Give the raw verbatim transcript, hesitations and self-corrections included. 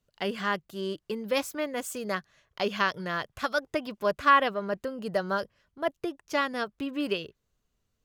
ꯑꯩꯍꯥꯛꯀꯤ ꯏꯟꯕꯦꯁ꯭ꯠꯃꯦꯟꯠ ꯑꯁꯤꯅ ꯑꯩꯍꯥꯛꯅ ꯊꯕꯛꯇꯒꯤ ꯄꯣꯊꯥꯔꯕ ꯃꯇꯨꯡꯒꯤꯗꯃꯛ ꯃꯇꯤꯛ ꯆꯥꯅ ꯄꯤꯕꯤꯔꯦ ꯫